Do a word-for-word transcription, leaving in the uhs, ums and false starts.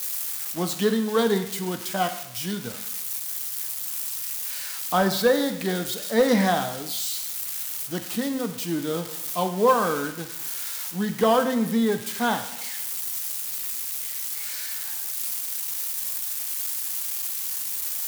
was getting ready to attack Judah. Isaiah gives Ahaz, the king of Judah, a word regarding the attack.